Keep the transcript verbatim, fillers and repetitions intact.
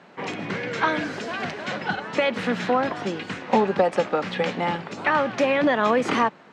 Um, bed for four, please. All the beds are booked right now. Oh, damn, that always happens.